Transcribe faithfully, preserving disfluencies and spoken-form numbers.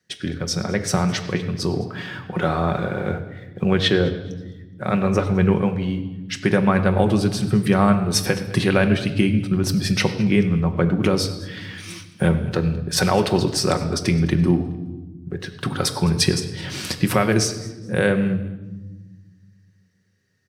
Beispiel kannst du Alexa ansprechen und so oder äh, irgendwelche anderen Sachen, wenn du irgendwie später mal in deinem Auto sitzt in fünf Jahren, das fährt dich allein durch die Gegend und du willst ein bisschen shoppen gehen und auch bei Douglas, ähm, dann ist dein Auto sozusagen das Ding, mit dem du mit Douglas kommunizierst. Die Frage ist, ähm,